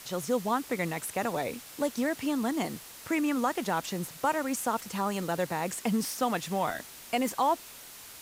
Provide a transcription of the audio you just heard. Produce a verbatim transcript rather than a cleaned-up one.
you'll want for your next getaway, like European linen, premium luggage options, buttery soft Italian leather bags, and so much more. And is all